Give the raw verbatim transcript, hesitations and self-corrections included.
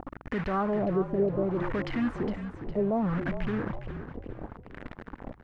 The daughter of the celebrated Hortensius alone appeared.